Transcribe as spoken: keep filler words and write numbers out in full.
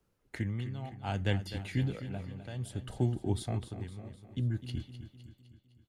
Culminant à d'altitude, la montagne se trouve au centre des monts Ibuki.